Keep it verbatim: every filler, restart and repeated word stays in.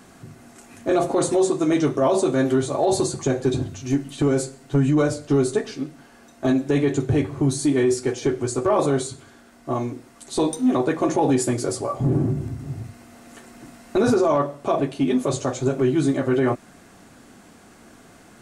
And of course, most of the major browser vendors are also subjected to U S jurisdiction, and they get to pick whose C As get shipped with the browsers. Um, so, you know, they control these things as well. And this is our public key infrastructure that we're using every day on